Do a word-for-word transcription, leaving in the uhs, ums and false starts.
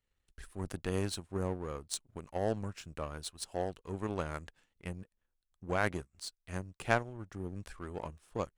before the days of railroads, when all merchandise was hauled overland in wagons and cattle were driven through on foot.